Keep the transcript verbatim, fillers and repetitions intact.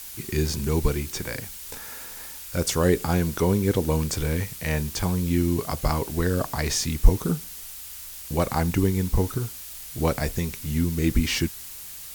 is nobody today. That's right, I am going it alone today and telling you about where I see poker, what I'm doing in poker, what I think you maybe should